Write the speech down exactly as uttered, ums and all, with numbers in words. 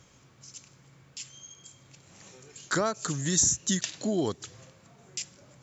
как ввести код